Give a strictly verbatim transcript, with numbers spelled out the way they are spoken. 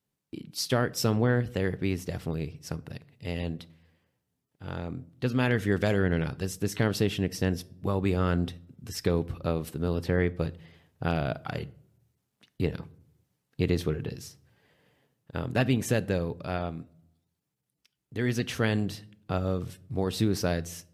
start somewhere. Therapy is definitely something. And um, doesn't matter if you're a veteran or not. This, this conversation extends well beyond the scope of the military, but uh, I, you know, it is what it is. Um, that being said, though, um, there is a trend of more suicides